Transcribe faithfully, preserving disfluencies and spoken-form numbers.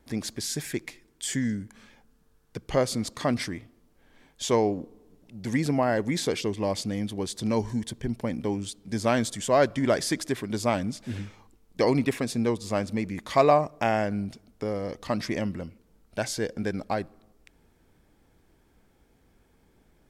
something specific to the person's country. So the reason why I researched those last names was to know who to pinpoint those designs to. So I do like six different designs. Mm-hmm. The only difference in those designs may be color and the country emblem. That's it. And then I